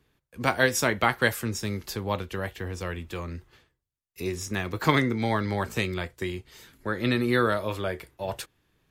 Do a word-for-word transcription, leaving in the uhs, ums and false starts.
But, or, sorry, back referencing to what a director has already done is now becoming the more and more thing. Like the we're in an era of like auto